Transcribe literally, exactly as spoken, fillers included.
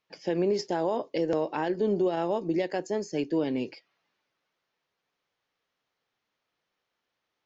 feministago edo ahaldunduago bilakatzen zaituenik.